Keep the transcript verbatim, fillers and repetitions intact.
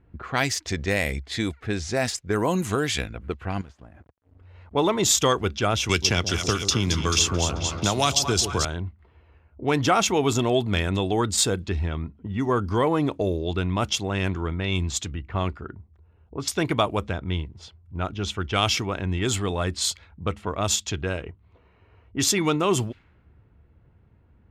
Christ today to possess their own version of the Promised Land? Well, let me start with Joshua chapter thirteen and verse one. Now watch this, Brian. When Joshua was an old man, the Lord said to him, "You are growing old and much land remains to be conquered." Let's think about what that means, not just for Joshua and the Israelites, but for us today. You see, when those